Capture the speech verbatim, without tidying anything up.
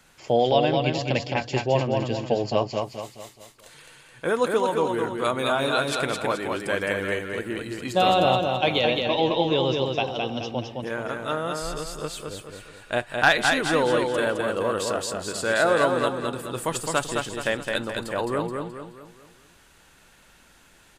fall on him. He just kind of catches one and then just falls off. And it looked a little bit weird, but I mean, I, I just kind of thought he was dead anyway. Like, he, he's no, no, no, I get it. But all, all the others look better than this one. Yeah, uh, that's, that's, that's fair. Uh, I actually really liked uh, one of the other assassins. It's uh, Eleanor, the, the, the first assassination attempt in the hotel room.